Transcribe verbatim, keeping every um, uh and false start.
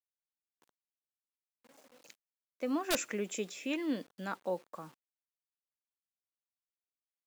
ты можешь включить фильм на окко